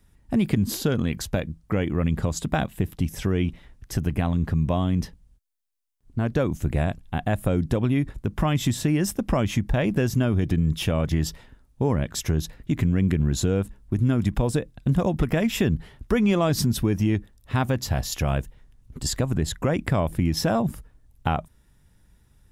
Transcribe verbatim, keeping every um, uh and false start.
And you can certainly expect great running cost, about fifty-three to the gallon combined. Now don't forget, at F O W, the price you see is the price you pay. There's no hidden charges or extras. You can ring and reserve with no deposit and no obligation. Bring your licence with you, have a test drive, discover this great car for yourself at